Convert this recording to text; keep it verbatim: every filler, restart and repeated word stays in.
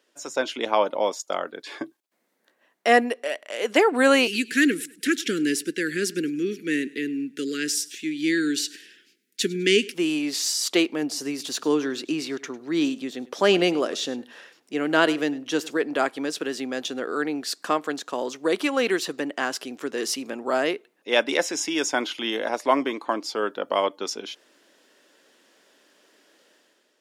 That's essentially how it all started. And uh, they're really... You kind of touched on this, but there has been a movement in the last few years to make these statements, these disclosures easier to read using plain English and, you know, not even just written documents, but as you mentioned, the earnings conference calls. Regulators have been asking for this even, right? Yeah, the S E C essentially has long been concerned about this issue.